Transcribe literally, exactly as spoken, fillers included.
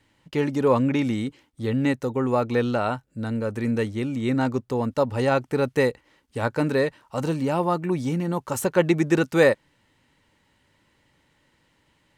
ಕೆಳ್ಗಿರೋ ಅಂಗ್ಡಿಲಿ ಎಣ್ಣೆ ತಗೊಳ್ವಾಗ್ಲೆಲ್ಲ ನಂಗ್ ಅದ್ರಿಂದ ಎಲ್ಲ್ ಏನಾಗತ್ತೋ ಅಂತ ಭಯ ಆಗ್ತಿರತ್ತೆ, ಯಾಕಂದ್ರೆ ಅದ್ರಲ್ ಯಾವಾಗ್ಲೂ ಏನೇನೋ ಕಸಕಡ್ಡಿ ಬಿದ್ದಿರತ್ವೆ.